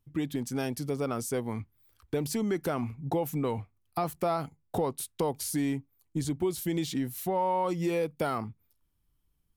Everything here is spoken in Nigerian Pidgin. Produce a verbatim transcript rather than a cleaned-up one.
April twenty-ninth two thousand seven, dem still make am governor after court tok say e suppose finish a four-year term